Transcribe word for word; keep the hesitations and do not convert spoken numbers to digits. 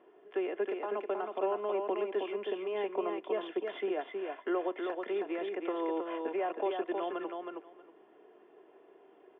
Εδώ και πάνω από ένα χρόνο οι πολίτες ζουν σε μια οικονομική ασφυξία λόγω της ακρίβειας και του διαρκώς εντυνόμενου